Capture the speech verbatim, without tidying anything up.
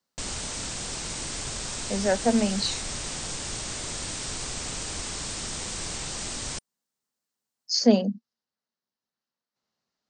Exatamente. Sim.